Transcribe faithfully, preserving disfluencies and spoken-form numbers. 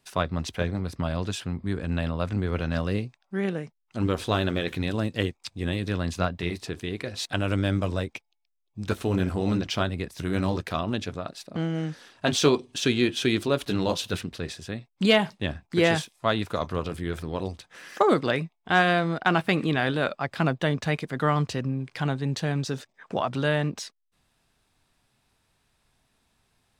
five months pregnant with my eldest when we were in nine eleven. We were in L A. Really? And we were flying American Airlines, eh, United Airlines that day to Vegas. And I remember like the phoning home and the trying to get through and all the carnage of that stuff. Mm. And so, so you, so you've lived in lots of different places, eh? Yeah. Yeah. Which yeah. is why you've got a broader view of the world. Probably. Um, and I think, you know, look, I kind of don't take it for granted, and kind of in terms of what I've learnt.